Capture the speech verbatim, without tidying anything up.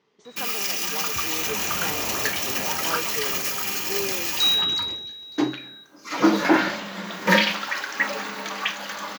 Is this something that you want to do with friends? It's hard to really